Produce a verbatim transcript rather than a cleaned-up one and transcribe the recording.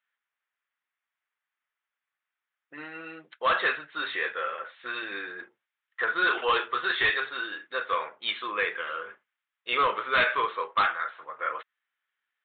嗯，完全是自学的，是，可是我不是学就是那种艺术类的，因为我不是在做手办啊什么的。